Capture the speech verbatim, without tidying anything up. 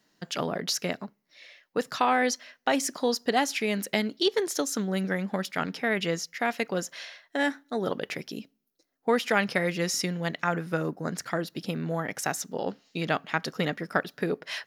such a large scale. With cars, bicycles, pedestrians, and even still some lingering horse-drawn carriages, traffic was eh, a little bit tricky. Horse-drawn carriages soon went out of vogue once cars became more accessible. You don't have to clean up your car's poop,